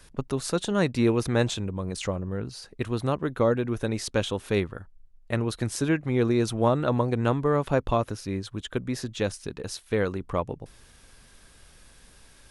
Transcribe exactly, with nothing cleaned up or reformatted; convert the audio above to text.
But though such an idea was mentioned among astronomers, it was not regarded with any special favor, and was considered merely as one among a number of hypotheses which could be suggested as fairly probable.